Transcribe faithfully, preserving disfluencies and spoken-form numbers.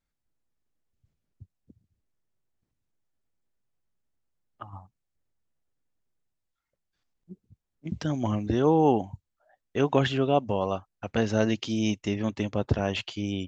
Ah, então, mano, eu, eu gosto de jogar bola. Apesar de que teve um tempo atrás que